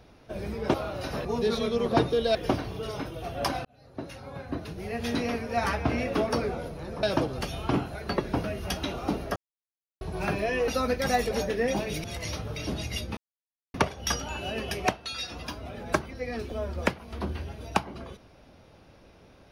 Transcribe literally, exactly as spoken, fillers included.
দেশি গরু খাইতে হলে